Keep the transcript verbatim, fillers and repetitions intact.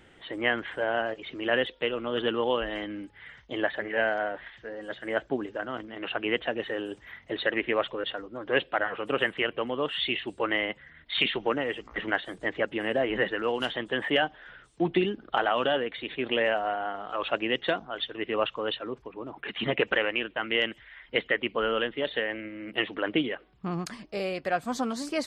enseñanza y similares, pero no desde luego en, en la sanidad en la sanidad pública, ¿no? En, en Osakidetza, que es el, el Servicio Vasco de Salud, ¿no? Entonces, para nosotros, en cierto modo, sí supone sí supone es, es una sentencia pionera y desde luego una sentencia útil a la hora de exigirle a, a Osakidetza, al Servicio Vasco de Salud, pues bueno, que tiene que prevenir también este tipo de dolencias en, en su plantilla. Uh-huh. Eh, pero, Alfonso, no sé si es